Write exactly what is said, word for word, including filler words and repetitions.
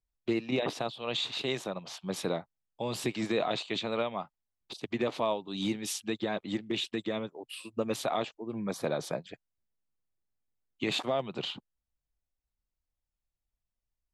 belli yaştan sonra şey, şey insanı mısın mesela? on sekizde aşk yaşanır ama işte bir defa oldu. yirmisinde gel, yirmi beşinde gelmez. otuzunda mesela aşk olur mu mesela sence? Yaşı var mıdır?